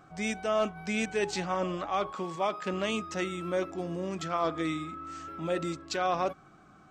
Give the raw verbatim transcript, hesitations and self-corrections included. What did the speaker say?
दीदा दीदे जहान अख वख नहीं थई, मैं को मूंझ आ गई, मेरी चाहत